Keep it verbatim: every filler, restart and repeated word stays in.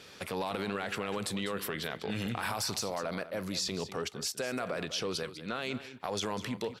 like a lot of interaction. When I went to New York, for example, mm-hmm. I hustled so hard. I met every single person in stand-up. I did shows every night. I was around people.